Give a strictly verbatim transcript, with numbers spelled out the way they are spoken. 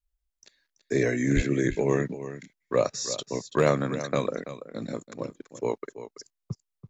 They are usually orange, rust, or brown in color and have pointed forward.